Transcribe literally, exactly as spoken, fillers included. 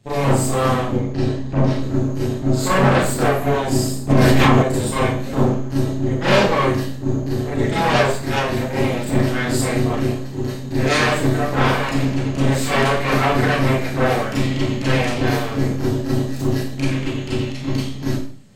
was um, some of the stuff was like just like remember when you do ask how you need to try to save money. You have to come back and say, okay, how can I make it more? And uh,